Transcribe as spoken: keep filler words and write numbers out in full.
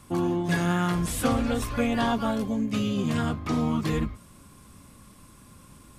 Solo esperaba algún día poder